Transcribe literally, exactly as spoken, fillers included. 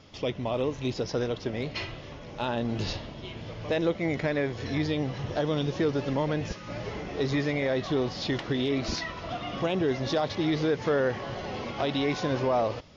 like models, at least that's how they look to me. And then looking at kind of using, everyone in the field at the moment is using A I tools to create renders, and she actually uses it for ideation as well.